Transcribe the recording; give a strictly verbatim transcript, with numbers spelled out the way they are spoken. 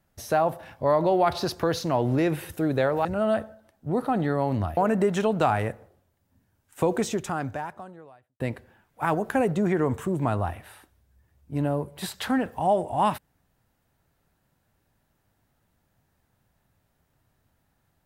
myself, or I'll go watch this person, I'll live through their life. No, no, no. Work on your own life. On a digital diet, focus your time back on your life. Think, wow, what could I do here to improve my life? You know, just turn it all off.